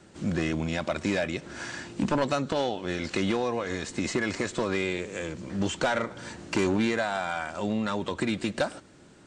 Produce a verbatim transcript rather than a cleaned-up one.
de unidad partidaria, y por lo tanto el que yo este, hiciera el gesto de eh, buscar que hubiera una autocrítica